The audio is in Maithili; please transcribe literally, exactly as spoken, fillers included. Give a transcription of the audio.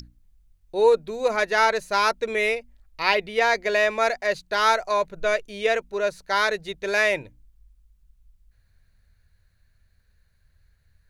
ओ दू हजार सातमे idea glamour star of the year पुरस्कार जितलनि।